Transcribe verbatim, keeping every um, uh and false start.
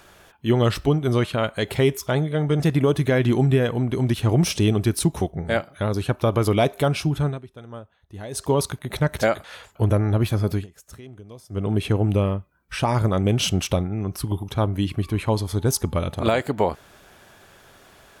junger Spund in solche Arcades reingegangen bin, sind ja die Leute geil, die um dir, um, um dich herumstehen und dir zugucken. Ja. Ja, also ich habe da bei so Lightgun-Shootern habe ich dann immer die Highscores ge- geknackt. Ja. Und dann habe ich das natürlich extrem genossen, wenn um mich herum da Scharen an Menschen standen und zugeguckt haben, wie ich mich durch House of the Dead geballert habe. Like a boss.